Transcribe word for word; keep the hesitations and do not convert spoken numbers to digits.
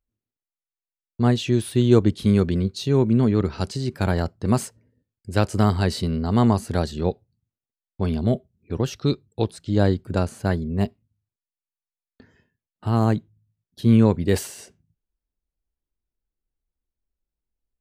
毎週水曜日、金曜日、日曜日の夜はちじからやってます。雑談配信生マスラジオ。今夜もよろしくお付き合いくださいね。はーい、金曜日です。